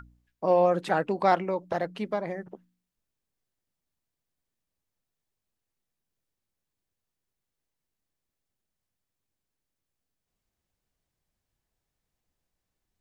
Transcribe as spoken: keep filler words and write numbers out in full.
और चाटुकार लोग तरक्की पर हैं।